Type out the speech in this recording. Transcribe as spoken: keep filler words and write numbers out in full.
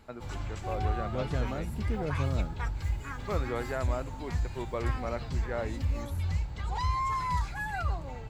Jorge Amado? O que, que é Jorge Amado? Mano, Jorge Amado, pô, você falou barulho de maracujá aí.